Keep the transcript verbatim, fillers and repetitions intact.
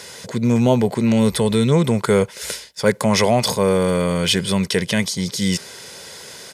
Beaucoup de mouvements, beaucoup de monde autour de nous. Donc, euh, c'est vrai que quand je rentre, euh, j'ai besoin de quelqu'un qui... qui